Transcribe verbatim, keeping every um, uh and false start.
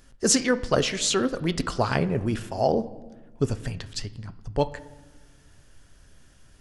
Is it your pleasure, sir, that we decline and we fall, with a feint of taking up the book?